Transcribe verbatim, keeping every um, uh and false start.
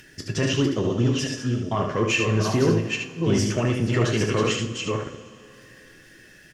He's potentially elite on approach in this field. He's twentieth in Pro Skating approach.